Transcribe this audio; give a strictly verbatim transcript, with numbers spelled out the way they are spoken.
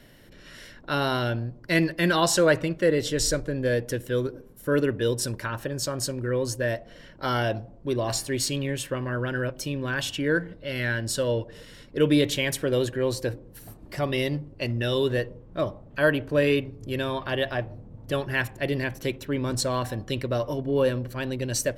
Um, and, and also I think that it's just something to, to fill, further build some confidence on some girls that, uh, we lost three seniors from our runner-up team last year. And so it'll be a chance for those girls to come in and know that, oh, I already played, you know, I, I don't have, I didn't have to take three months off and think about, oh boy, I'm finally going to step.